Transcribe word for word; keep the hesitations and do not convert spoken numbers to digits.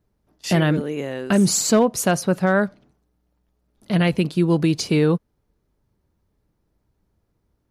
She and really I'm, is. I'm so obsessed with her. And I think you will be too.